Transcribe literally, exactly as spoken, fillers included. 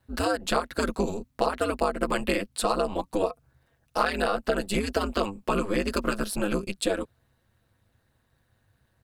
The జాట్కర్కు పాటలు పాడటం అంటే చాలా మక్కువ. ఆయన తన జీవితాంతం పలు వేదిక ప్రదర్శనలు ఇచ్చారు.